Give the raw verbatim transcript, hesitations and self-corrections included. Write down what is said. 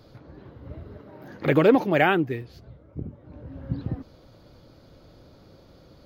Recordemos cómo era antes.